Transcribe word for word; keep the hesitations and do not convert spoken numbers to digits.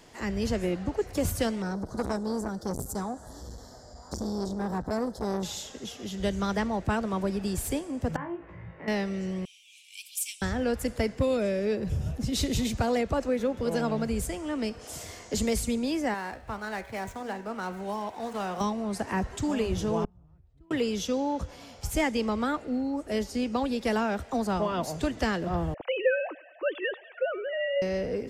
année, j'avais beaucoup de questionnements, beaucoup de remises en question. Puis je me rappelle que je, je, je demandais à mon père de m'envoyer des signes, peut-être. Euh, là, tu sais, peut-être pas... Euh, je, je parlais pas tous les jours pour dire « envoie-moi des signes », là, mais je me suis mise, à, pendant la création de l'album, à voir onze heures onze à tous les jours. Wow. Tous les jours. Puis tu sais, à des moments où euh, je dis « bon, il est quelle heure? onze heures onze. Wow. Tout le temps, là. Wow. Euh,